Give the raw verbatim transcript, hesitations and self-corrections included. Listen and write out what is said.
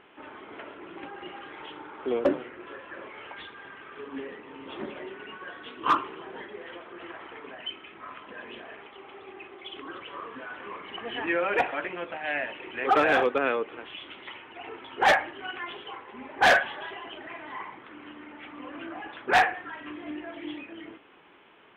Keluar. Video recording होता है होता है होता है होता है